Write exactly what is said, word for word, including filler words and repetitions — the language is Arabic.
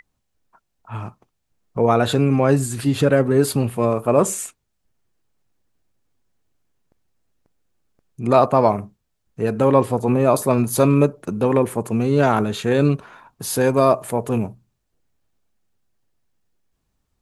آه. هو علشان المعز فيه شارع باسمه فخلاص. لا طبعا. هي الدولة الفاطمية أصلا اتسمت الدولة الفاطمية علشان السيدة فاطمة.